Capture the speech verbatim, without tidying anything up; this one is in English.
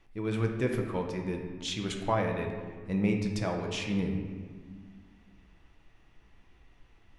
It was with difficulty that she was quieted and made to tell what she knew.